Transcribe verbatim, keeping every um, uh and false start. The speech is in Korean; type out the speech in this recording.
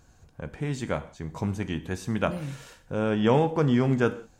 페이지가 지금 검색이 됐습니다. 네. 어, 영어권 이용자